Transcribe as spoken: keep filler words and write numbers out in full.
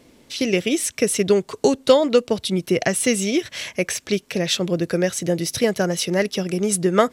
Les risques, c'est donc autant d'opportunités à saisir, explique la Chambre de commerce et d'industrie internationale qui organise demain